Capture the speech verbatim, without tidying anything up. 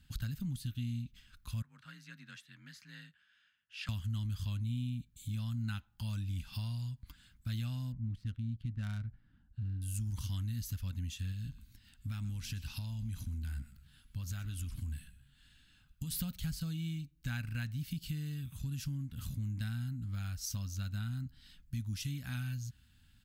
مختلف موسیقی کاربردهای زیادی داشته، مثل شاهنامه خوانی یا نقالی ها و یا موسیقی که در زورخانه استفاده میشه و مرشدها میخوندن با ضرب زورخونه. استاد کسایی در ردیفی که خودشون خوندن و ساز زدن به گوشه از